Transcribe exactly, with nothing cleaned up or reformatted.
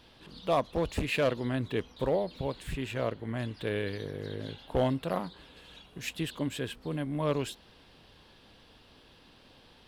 Da, pot fi și argumente pro, pot fi și argumente contra. Știți cum se spune, mărul